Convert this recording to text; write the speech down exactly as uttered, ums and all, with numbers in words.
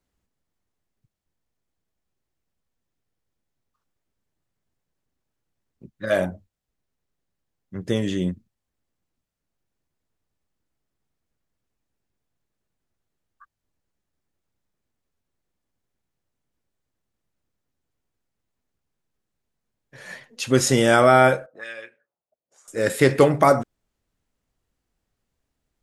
É, entendi. Tipo assim, ela é, setou um padrão